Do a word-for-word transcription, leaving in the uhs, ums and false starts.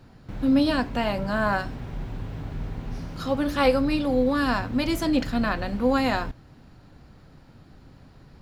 มันไม่อยากแต่งอ่ะเขาเป็นใครก็ไม่รู้อ่ะไม่ได้สนิทขนาดนั้นด้วยอ่ะ